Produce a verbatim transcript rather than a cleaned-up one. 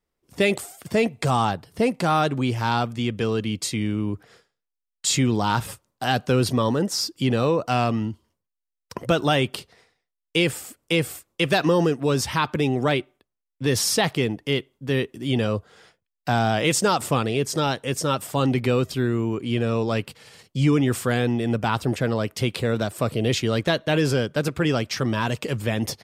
thank thank God, thank God we have the ability to to laugh at those moments, you know. Um, but like, if if if that moment was happening right this second, it the you know, uh, it's not funny. It's not it's not fun to go through. You know, like you and your friend in the bathroom trying to like take care of that fucking issue. Like that that is a that's a pretty like traumatic event